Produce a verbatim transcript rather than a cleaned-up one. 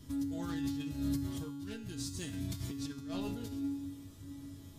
or is it a horrendous thing? It's irrelevant.